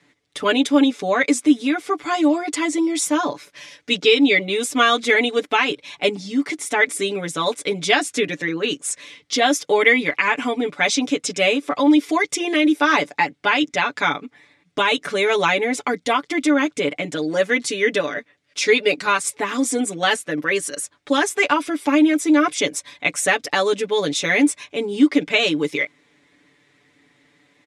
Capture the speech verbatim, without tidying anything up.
twenty twenty-four is the year for prioritizing yourself. Begin your new smile journey with Byte, and you could start seeing results in just two to three weeks. Just order your at-home impression kit today for only fourteen ninety-five at byte dot com. Byte clear aligners are doctor-directed and delivered to your door. Treatment costs thousands less than braces. Plus, they offer financing options, accept eligible insurance, and you can pay with your